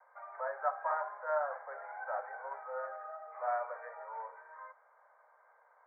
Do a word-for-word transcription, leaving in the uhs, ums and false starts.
Mas a faixa foi registrada em Los Angeles, lá ela ganhou